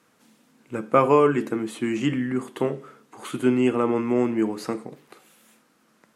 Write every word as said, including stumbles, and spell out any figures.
La parole est à Monsieur Gilles Lurton, pour soutenir l'amendement numéro cinquante.